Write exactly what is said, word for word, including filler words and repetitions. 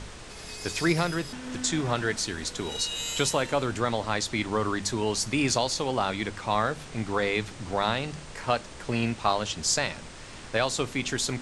The three hundred, the two hundred series tools. Just like other Dremel high-speed rotary tools, these also allow you to carve, engrave, grind, cut, clean, polish, and sand. They also feature some